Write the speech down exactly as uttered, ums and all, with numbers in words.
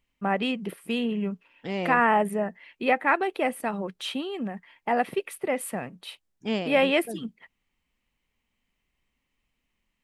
marido, filho, É, casa, e acaba que essa rotina, ela fica estressante. E é, aí, isso aí. assim,